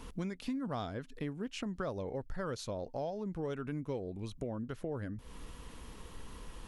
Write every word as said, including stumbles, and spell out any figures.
When the king arrived, a rich umbrella or parasol all embroidered in gold was borne before him.